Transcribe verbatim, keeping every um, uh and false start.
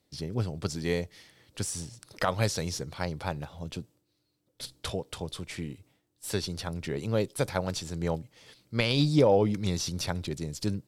为什么不直接就是赶快审一审、判一判，然后就拖拖出去？射行枪决，因为在台湾其实没有没有免刑枪决这件事，就是